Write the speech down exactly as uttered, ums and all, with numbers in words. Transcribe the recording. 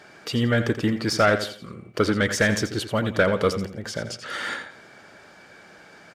team, and the team decides, does it make sense at this point in time or doesn't it make sense?